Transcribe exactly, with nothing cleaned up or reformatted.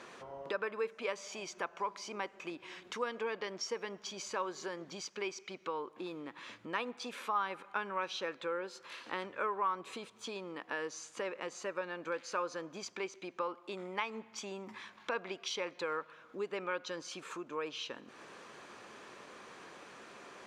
W F P assists approximately two hundred seventy thousand displaced people in ninety-five UNRWA shelters and around fifteen thousand seven hundred displaced people in nineteen public shelters with emergency food ration.